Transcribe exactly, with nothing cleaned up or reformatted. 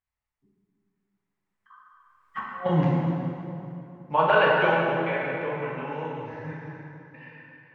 Không, món đó là chung của cả miền Trung mình luôn.